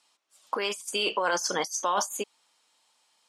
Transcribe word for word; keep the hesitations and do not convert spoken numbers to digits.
Questi ora sono esposti